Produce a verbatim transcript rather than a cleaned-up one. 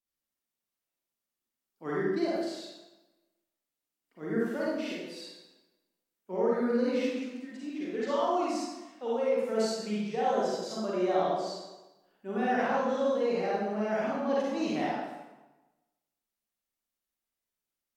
or your gifts, or your friendships, or your relationship with your teacher. There's always a way for us to be jealous of somebody else, no matter how little they have, no matter how much we have.